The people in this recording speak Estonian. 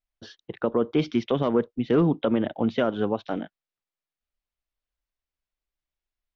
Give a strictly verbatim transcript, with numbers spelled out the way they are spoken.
et ka protestist osavõtmise õhutamine on seadusevastane.